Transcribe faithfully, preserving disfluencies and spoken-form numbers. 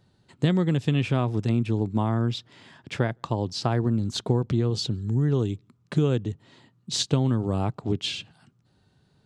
Then we're going to finish off with Angel of Mars, a track called Siren and Scorpio, some really good stoner rock, which